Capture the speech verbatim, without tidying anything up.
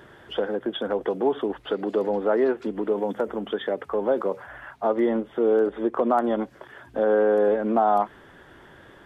trzech elektrycznych autobusów, przebudową zajezdni, budową centrum przesiadkowego, a więc z wykonaniem na